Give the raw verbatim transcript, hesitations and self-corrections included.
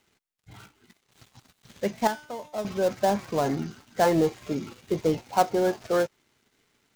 The castle of the Beslan dynasty is a popular tourist.